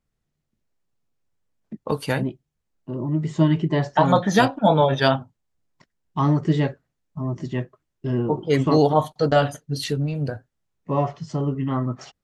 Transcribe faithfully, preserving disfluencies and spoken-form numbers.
Okey. Hani e, onu bir sonraki derste anlatacak. Anlatacak mı onu hoca? Anlatacak. Anlatacak. Ee, Okey, son, bu hafta ders kaçırmayayım da. bu hafta Salı günü anlatır.